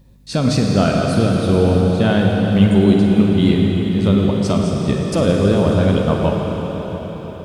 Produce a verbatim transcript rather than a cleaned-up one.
像现在，虽然说现在民国已经入夜，已经算是晚上时间，照理来说现在晚上应该冷到爆。